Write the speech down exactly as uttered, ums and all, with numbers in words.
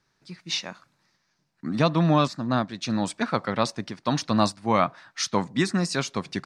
таких вещах? Я думаю, основная причина успеха как раз-таки в том, что нас двое, что в бизнесе, что в ТикТоке.